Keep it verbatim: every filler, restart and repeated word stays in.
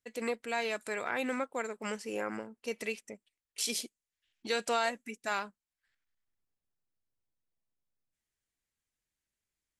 tiene playa, pero ay, no me acuerdo cómo se llama. Qué triste. Yo toda despistada.